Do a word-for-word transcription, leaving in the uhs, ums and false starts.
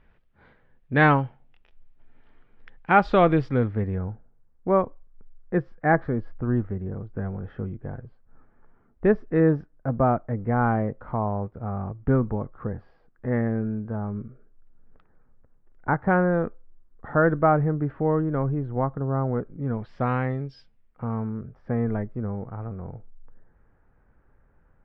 Now, I saw this little video. Well, it's actually it's three videos that I want to show you guys. This is about a guy called uh, Billboard Chris, and um, I kind of heard about him before. You know, he's walking around with you know signs um, saying like you know I don't know